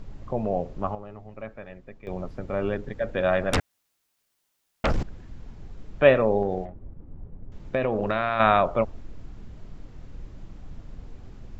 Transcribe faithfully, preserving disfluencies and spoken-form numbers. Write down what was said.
como más o menos un referente que una central eléctrica te da energía, pero, pero una, pero